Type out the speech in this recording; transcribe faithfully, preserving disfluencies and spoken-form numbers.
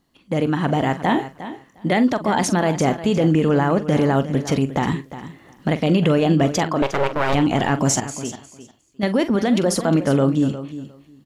dari Mahabharata, dan tokoh Asmara Jati dan Biru Laut dari Laut Bercerita. Mereka ini doyan baca komik wayang R A Kosasih. Nah, gue kebetulan juga suka mitologi.